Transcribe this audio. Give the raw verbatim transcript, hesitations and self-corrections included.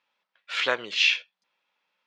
Flamiche.